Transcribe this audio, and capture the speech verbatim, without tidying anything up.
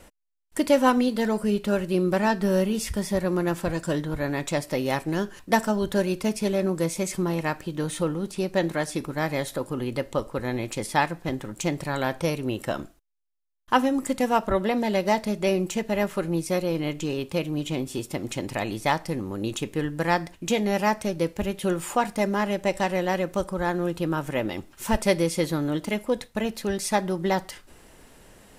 Câteva mii de locuitori din Brad riscă să rămână fără căldură în această iarnă dacă autoritățile nu găsesc mai rapid o soluție pentru asigurarea stocului de păcură necesar pentru centrala termică. Avem câteva probleme legate de începerea furnizării energiei termice în sistem centralizat în municipiul Brad, generate de prețul foarte mare pe care îl are păcura în ultima vreme. Față de sezonul trecut, prețul s-a dublat.